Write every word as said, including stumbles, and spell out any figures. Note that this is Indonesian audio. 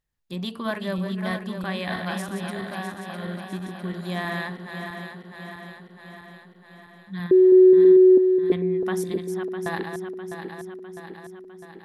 Jadi keluarga Bunda tuh kayak nggak setuju kan kalau Lutfi tuh kuliah. Nah, dan pas ini